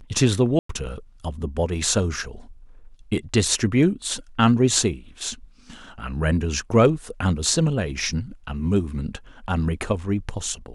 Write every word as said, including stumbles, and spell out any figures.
It is the water of the body social. It distributes and receives, and renders growth and assimilation and movement and recovery possible.